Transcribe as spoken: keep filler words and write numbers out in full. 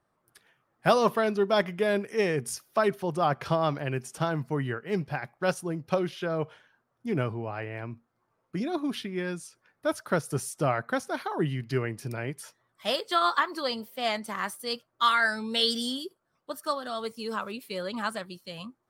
Hello, friends. We're back again. It's Fightful dot com, and it's time for your Impact Wrestling post show. You know who I am, but you know who she is? That's Cresta Starr. Cresta, how are you doing tonight? Hey, Joel. I'm doing fantastic. Our matey. What's going on with you? How are you feeling? How's everything?